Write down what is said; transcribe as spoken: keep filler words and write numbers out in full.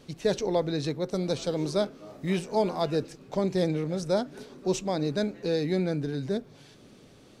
ihtiyaç olabilecek vatandaşlarımıza yüz on adet konteynerimiz de Osmaniye'den e, yönlendirildi.